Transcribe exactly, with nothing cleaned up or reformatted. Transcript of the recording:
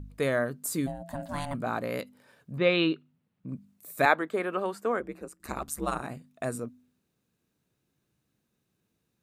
there to complain about it. They fabricated a whole story because cops lie as a